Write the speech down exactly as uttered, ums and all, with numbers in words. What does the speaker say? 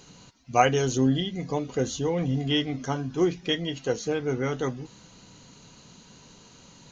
Bei der soliden Kompression hingegen kann durchgängig dasselbe Wörterbuch